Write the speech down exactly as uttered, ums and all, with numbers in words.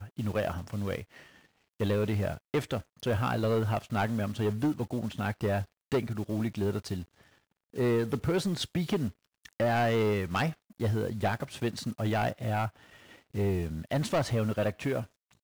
ignorere ham fra nu af. Jeg laver det her efter, så jeg har allerede haft snakken med ham, så jeg ved, hvor god en snak det er. Den kan du roligt glæde dig til. Uh, the person speaking er uh, mig. Jeg hedder Jakob Svendsen, og jeg er uh, ansvarshavende redaktør